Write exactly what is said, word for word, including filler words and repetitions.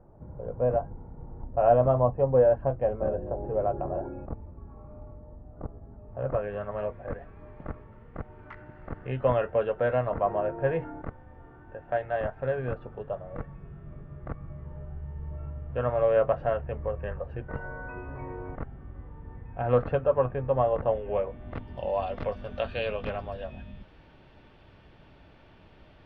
Pero espera, para darle más emoción voy a dejar que él me desactive la cámara. ¿Vale? Para que yo no me lo espere. Y con el pollo pera nos vamos a despedir de Five Nights at Freddy's de su puta madre. Yo no me lo voy a pasar al cien por cien, lo siento. Al ochenta por ciento me ha costado un huevo. O al porcentaje que lo queramos llamar.